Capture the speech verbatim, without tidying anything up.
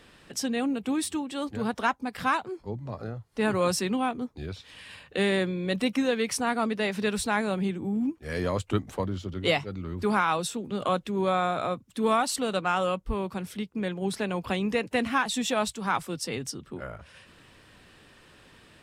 altid nævne, når du er i studiet. Ja. Du har dræbt makrellen. Åbenbart, ja. Det har du også indrømmet. Yes. Øh, men det gider vi ikke snakke om i dag, for det har du snakket om hele ugen. Ja, jeg er også dømt for det, så det kan ja, det løbe. Du har afsonet, og du har, og du har også slået dig meget op på konflikten mellem Rusland og Ukraine. Den, den har, synes jeg også, du har fået taletid på. Ja.